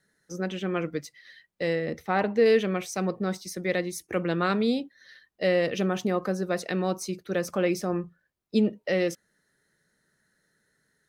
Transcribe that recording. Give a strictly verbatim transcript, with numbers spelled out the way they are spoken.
To znaczy, że masz być y, twardy, że masz w samotności sobie radzić z problemami, y, że masz nie okazywać emocji, które z kolei są in, y,